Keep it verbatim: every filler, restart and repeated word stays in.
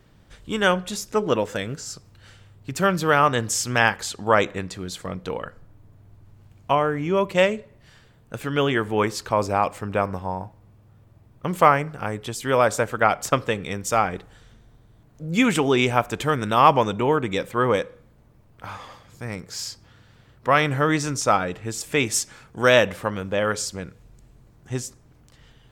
You know, just the little things. He turns around and smacks right into his front door. "Are you okay?" A familiar voice calls out from down the hall. "I'm fine. I just realized I forgot something inside. Usually you have to turn the knob on the door to get through it." "Oh, thanks." Brian hurries inside, his face red from embarrassment. His